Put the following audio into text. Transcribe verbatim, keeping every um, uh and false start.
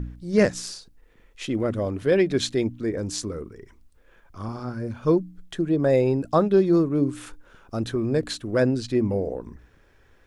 Yes, she went on very distinctly and slowly. I hope to remain under your roof until next Wednesday morn.